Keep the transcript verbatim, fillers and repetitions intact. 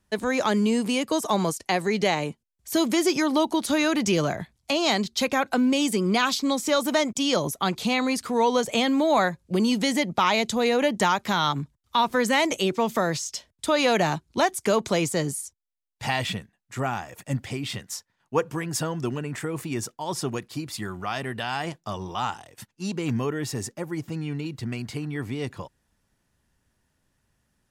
delivery on new vehicles almost every day. So visit your local Toyota dealer and check out amazing national sales event deals on Camrys, Corollas, and more when you visit buy a toyota dot com. Offers end April first. Toyota, let's go places. Passion, drive, and patience. What brings home the winning trophy is also what keeps your ride or die alive. eBay Motors has everything you need to maintain your vehicle.